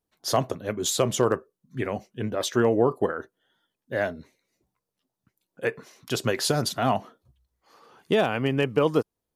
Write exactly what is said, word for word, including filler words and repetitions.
something. It was some sort of, you know, industrial workwear. And it just makes sense now. Yeah. I mean, they build it